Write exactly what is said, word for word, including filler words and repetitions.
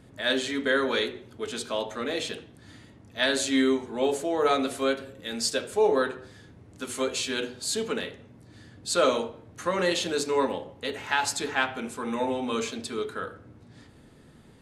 as you bear weight, which is called pronation. As you roll forward on the foot and step forward, the foot should supinate. So pronation is normal. It has to happen for normal motion to occur.